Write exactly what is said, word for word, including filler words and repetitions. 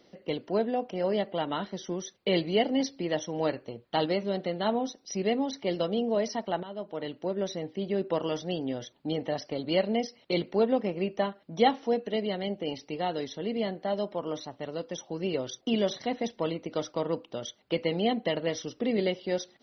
que el pueblo que hoy aclama a Jesús el viernes pida su muerte. Tal vez lo entendamos si vemos que el domingo es aclamado por el pueblo sencillo y por los niños, mientras que el viernes el pueblo que grita ya fue previamente instigado y soliviantado por los sacerdotes judíos y los jefes políticos corruptos, que temían perder sus privilegios